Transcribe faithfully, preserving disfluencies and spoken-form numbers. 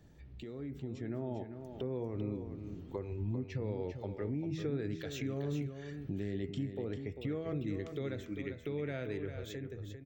que hoy funcionó todo con mucho compromiso, dedicación del equipo de gestión, directora, subdirectora, de los docentes.